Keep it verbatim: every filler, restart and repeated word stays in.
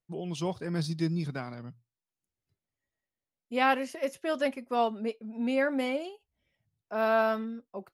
onderzocht en mensen die dit niet gedaan hebben? Ja, dus het speelt denk ik wel me- meer mee. Um, ook